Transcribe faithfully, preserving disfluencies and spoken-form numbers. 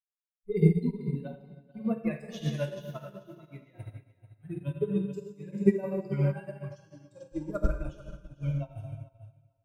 हे हिंदू मंदिरात किंवा त्याच्या शहरातील भागात गेले आहे आणि रंगभूमीच्या किरणछिद्रावर झळहळणाऱ्या वर्षांच्या दिव्या प्रकाशात उजळला आहे.